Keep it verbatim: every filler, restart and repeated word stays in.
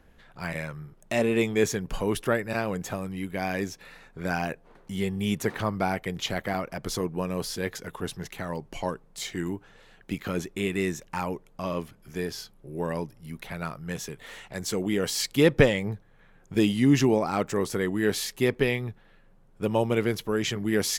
I am editing this in post right now and telling you guys that you need to come back and check out episode one oh six, A Christmas Carol Part two, because it is out of this world. You cannot miss it. And so we are skipping the usual outros today. We are skipping the moment of inspiration. We are